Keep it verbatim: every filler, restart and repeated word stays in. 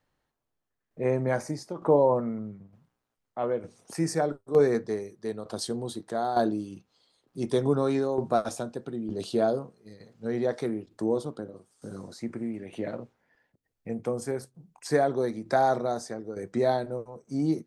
Eh, me asisto con, a ver, sí sé algo de, de- de notación musical y, y tengo un oído bastante privilegiado, eh, no diría que virtuoso, pero, pero sí privilegiado. Entonces, sé algo de guitarra, sé algo de piano y